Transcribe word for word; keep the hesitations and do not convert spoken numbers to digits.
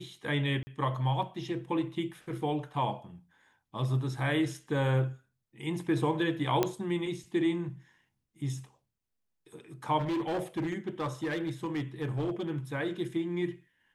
eine pragmatische Politik verfolgt haben. Also das heißt, äh, insbesondere die Außenministerin ist, kam mir oft rüber, dass sie eigentlich so mit erhobenem Zeigefinger